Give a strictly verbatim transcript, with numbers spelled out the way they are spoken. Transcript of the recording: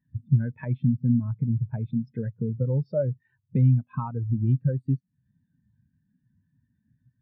you know, patients and marketing to patients directly, but also being a part of the ecosystem.